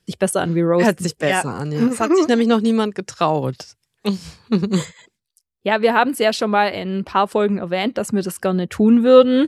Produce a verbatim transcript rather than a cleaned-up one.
sich besser an wie Roast. Hört sich besser ja. an, ja. Das hat sich nämlich noch niemand getraut. Ja, wir haben es ja schon mal in ein paar Folgen erwähnt, dass wir das gerne tun würden.